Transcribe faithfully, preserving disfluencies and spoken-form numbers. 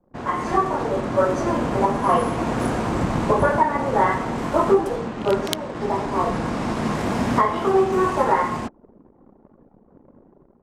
足元にご注意ください。お子様には特にご注意ください。はじこめ乗車は